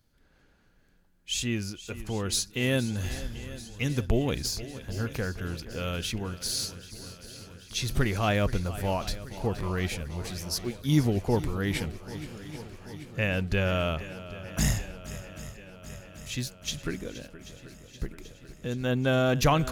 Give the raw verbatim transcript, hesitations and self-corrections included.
She's, she's of course, she's in in The Boys, and her character, uh, she works, she's pretty high up in the Vought Corporation, which is this evil corporation, and uh, she's she's pretty good at it, pretty good. And then uh, John